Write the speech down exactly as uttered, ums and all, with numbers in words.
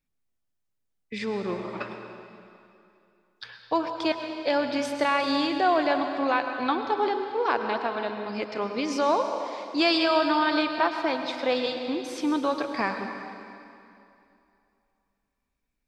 Juro. Porque eu distraída, olhando pro lado, não estava olhando pro lado, né? Eu estava olhando no retrovisor, e aí eu não olhei pra frente, freiei em cima do outro carro.